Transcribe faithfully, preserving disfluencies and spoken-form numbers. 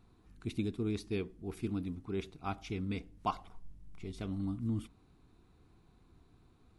Câștigătorul este o firmă din București, A C M patru, ce înseamnă nu